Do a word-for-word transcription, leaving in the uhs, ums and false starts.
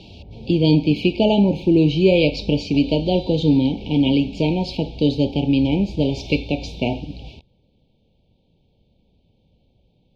Identifica la morfologia i expressivitat del cos humà analitzant els factors determinants de l'aspecte extern.